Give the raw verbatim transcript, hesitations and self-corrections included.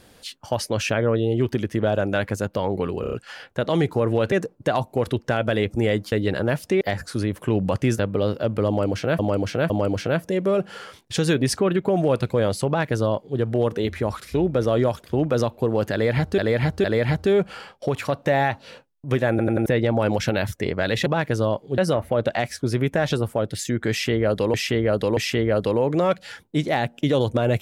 hasznosságra, hogy egy utility-vel rendelkezett angolul. Tehát amikor volt, te akkor tudtál belépni egy, egy ilyen en ef té, exkluzív klubba, tíz ebből a, ebből a majmos en ef té-ből, és az ő Discordjukon voltak olyan szobák, ez a ugye Bored Ape Yacht Club, ez a Yacht Club, ez akkor volt elérhető, elérhető, elérhető, hogyha te vagy lenne egy ilyen majmos en ef té-vel. És ez a, ez a fajta exkluzivitás, ez a fajta szűkössége a dolog, a dolog, a dolognak, így, el, így adott már neki